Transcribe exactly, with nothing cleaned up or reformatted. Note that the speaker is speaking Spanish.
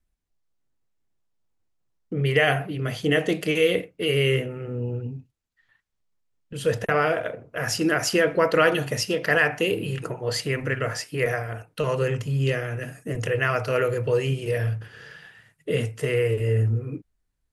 Mirá, imagínate que eh, yo estaba haciendo, hacía cuatro años que hacía karate y como siempre lo hacía todo el día, entrenaba todo lo que podía. Este,